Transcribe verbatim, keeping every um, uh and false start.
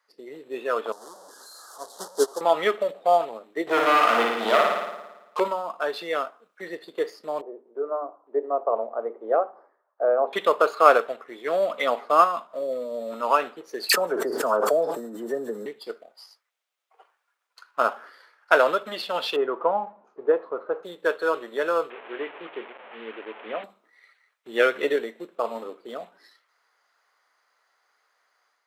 utilise déjà aujourd'hui. Ensuite, comment mieux comprendre dès demain avec l'I A, comment agir plus efficacement dès demain, dès demain pardon, avec l'I A. Euh, ensuite, on passera à la conclusion et enfin, on, on aura une petite session de questions-réponses d'une dizaine de minutes, je pense. Voilà. Alors, notre mission chez Eloquent, c'est d'être facilitateur du dialogue, de l'écoute et du, de vos clients, du dialogue et de l'écoute, pardon, de vos clients.